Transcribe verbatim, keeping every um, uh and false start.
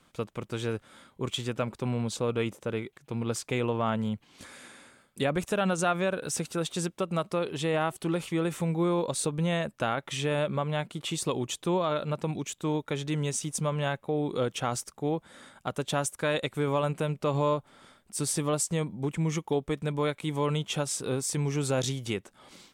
protože určitě tam k tomu muselo dojít tady k tomuhle scalování. Já bych teda na závěr se chtěl ještě zeptat na to, že já v tuhle chvíli funguju osobně tak, že mám nějaký číslo účtu a na tom účtu každý měsíc mám nějakou částku a ta částka je ekvivalentem toho, co si vlastně buď můžu koupit, nebo jaký volný čas si můžu zařídit.